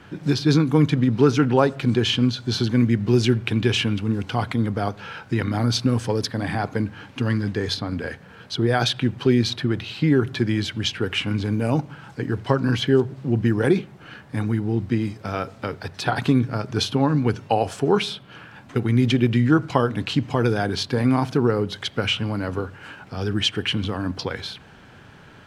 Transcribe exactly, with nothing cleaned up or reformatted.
This isn't going to be blizzard-like conditions. This is going to be blizzard conditions when you're talking about the amount of snowfall that's going to happen during the day Sunday. So we ask you please to adhere to these restrictions and know that your partners here will be ready, and we will be uh, uh, attacking uh, the storm with all force. But we need you to do your part, and a key part of that is staying off the roads, especially whenever uh, the restrictions are in place.